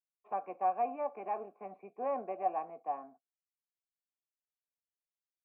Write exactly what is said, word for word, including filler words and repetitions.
eta gaiak erabiltzen zituen bere lanetan.